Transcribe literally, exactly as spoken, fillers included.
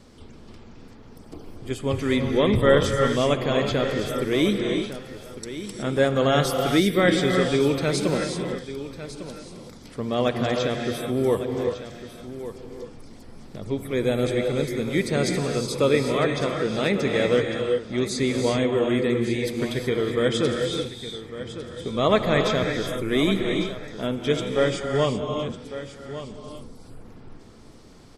I just want to read one verse from Malachi chapter three, and then the last three verses of the Old Testament from Malachi chapter four. And hopefully then as we come into the New Testament and study Mark chapter nine together, you'll see why we're reading these particular verses. So Malachi chapter three and just verse one.